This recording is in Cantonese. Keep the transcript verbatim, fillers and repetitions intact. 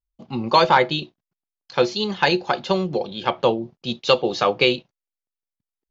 唔該快啲，頭先喺葵涌和宜合道跌咗部手機